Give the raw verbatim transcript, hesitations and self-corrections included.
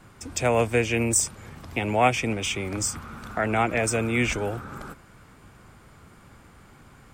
televisions, and washing machines are not as unusual